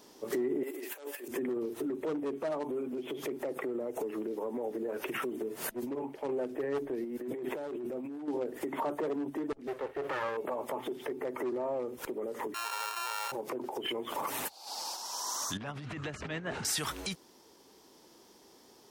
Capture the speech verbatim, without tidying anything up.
Et, et ça, c'était le, le point de départ de, de ce spectacle-là, quoi. Je voulais vraiment revenir à quelque chose de, de non prendre la tête, et des messages d'amour et de fraternité passés par, par, par ce spectacle-là. Que voilà, faut en pleine conscience, quoi. L'invité de la semaine sur Hit.